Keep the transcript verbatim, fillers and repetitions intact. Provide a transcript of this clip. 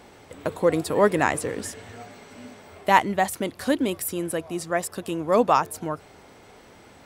according to organizers. That investment could make scenes like these rice-cooking robots more